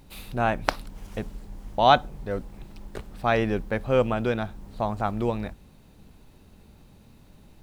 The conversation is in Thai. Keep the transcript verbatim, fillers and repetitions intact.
ได้ไอ้ป๊อตเดี๋ยวไฟเดี๋ยวไปเพิ่มมาด้วยนะสองสามดวงเนี่ย